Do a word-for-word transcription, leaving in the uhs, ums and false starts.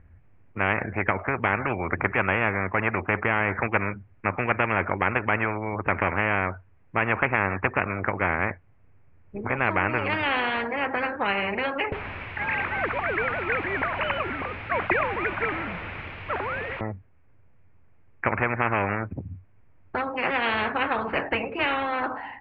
Đấy thì cậu cứ bán đủ cái tiền đấy là coi như đủ ca pê i, không cần, nó không quan tâm là cậu bán được bao nhiêu sản phẩm hay là bao nhiêu khách hàng tiếp cận cậu cả ấy, miễn là bán được. Nghĩa là nghĩa là tôi đang hỏi lương ấy. Cộng thêm hoa hồng. Không, nghĩa là hoa hồng sẽ tính theo